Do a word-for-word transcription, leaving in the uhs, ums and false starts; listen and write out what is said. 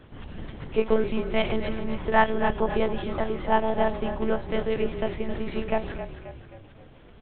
que consiste en suministrar una copia digitalizada de artículos de revistas científicas.